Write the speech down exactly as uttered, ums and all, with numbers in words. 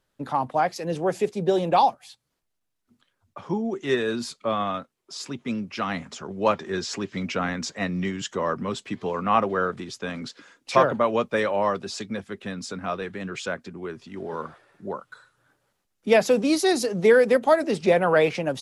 complex and is worth fifty billion dollars. Who is uh, Sleeping Giants, or what is Sleeping Giants and NewsGuard? Most people are not aware of these things. Talk sure. about what they are, the significance, and how they've intersected with your work. Yeah, so these is they're they're part of this generation of